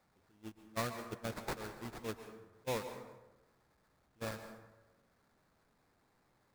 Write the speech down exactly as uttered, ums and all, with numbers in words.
because you learn the necessary resources and sources. Again,